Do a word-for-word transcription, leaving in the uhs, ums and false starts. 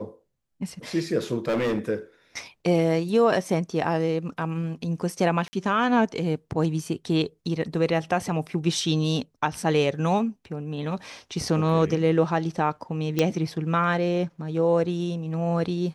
Eh sì. Sì, sì, assolutamente. Eh, io, eh, senti, eh, am- in Costiera Amalfitana, eh, poi visi- che in- dove in realtà siamo più vicini al Salerno, più o meno, ci Ok. sono delle località come Vietri sul Mare, Maiori, Minori.